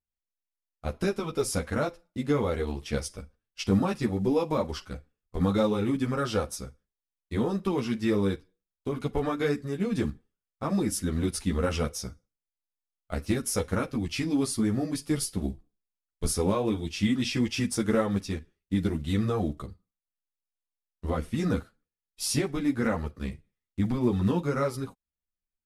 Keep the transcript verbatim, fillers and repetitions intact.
От этого-то Сократ и говаривал часто, что мать его была бабушка, помогала людям рожаться. И он тоже делает, только помогает не людям, а мыслям людским рожаться. Отец Сократа учил его своему мастерству, посылал и в училище учиться грамоте и другим наукам. В Афинах все были грамотные, и было много разных